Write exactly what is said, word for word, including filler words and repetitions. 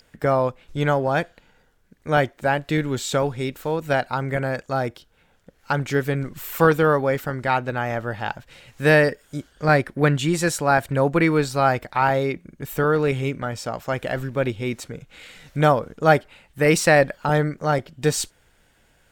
go, you know what? Like, that dude was so hateful that I'm gonna, like, I'm driven further away from God than I ever have. The, like, when Jesus left, nobody was like, I thoroughly hate myself. Like, everybody hates me. No, like, they said, I'm, like, dis-